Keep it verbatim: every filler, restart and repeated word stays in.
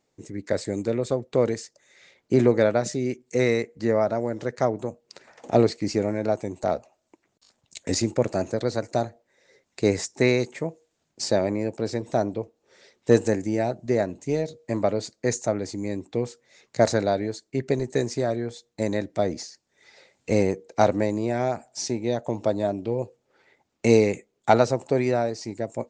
identificación de los autores y lograr así eh, llevar a buen recaudo a los que hicieron el atentado. Es importante resaltar que este hecho se ha venido presentando desde el día de antier en varios establecimientos carcelarios y penitenciarios en el país. Eh, Armenia sigue acompañando eh, a las autoridades, sigue